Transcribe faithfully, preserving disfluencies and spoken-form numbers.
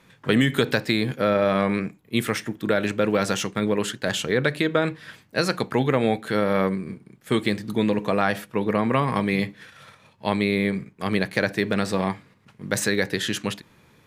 vagy működteti uh, infrastrukturális beruházások megvalósítása érdekében. Ezek a programok, uh, főként itt gondolok a LIFE programra, ami, ami, aminek keretében ez a beszélgetés is most